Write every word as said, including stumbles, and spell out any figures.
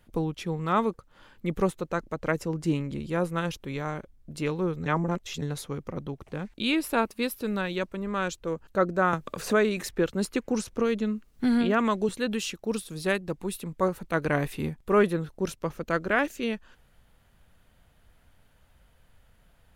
получил навык, не просто так потратил деньги. Я знаю, что я делаю на свой продукт, да. И, соответственно, я понимаю, что когда в своей экспертности курс пройден, mm-hmm. я могу следующий курс взять, допустим, по фотографии. Пройден курс по фотографии.